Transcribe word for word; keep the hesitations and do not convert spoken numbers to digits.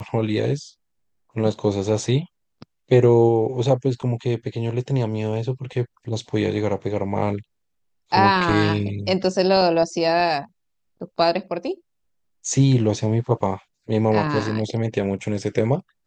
manualidades, con las cosas así. Pero, o sea, pues como que de pequeño le tenía miedo a eso porque las podía llegar a pegar mal, como Ah, que entonces lo, lo hacía tus padres por ti. sí, lo hacía mi papá. Mi mamá casi Ah, no se metía mucho en ese tema,